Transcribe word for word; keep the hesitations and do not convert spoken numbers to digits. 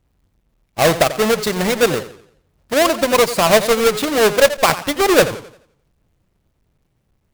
ଆଉ ତାକୁ ମୁଁ ଚିହ୍ନାଇ ଦେଲେ ପୁଣି ତୁମର ସାହସ ବି ଅଛି ମୋ ଉପରେ ପାଟି କରିବାକୁ।